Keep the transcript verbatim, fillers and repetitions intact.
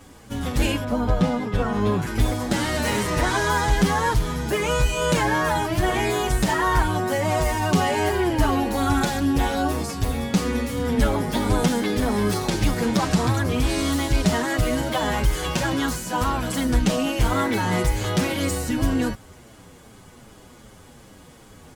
People go. There's gotta be a place out there where no one knows, no one knows. You can walk on in anytime you like, drown your sorrows in the neon lights. Pretty soon you'll